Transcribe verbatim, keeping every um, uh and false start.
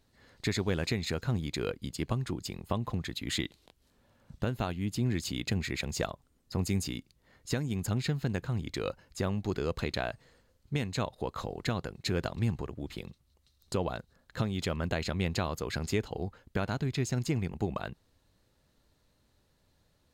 这是为了震慑抗议者以及帮助警方控制局势。本法于今日起正式生效，从今起，想隐藏身份的抗议者将不得佩戴面罩或口罩等遮挡面部的物品。昨晚，抗议者们戴上面罩走上街头，表达对这项禁令的不满。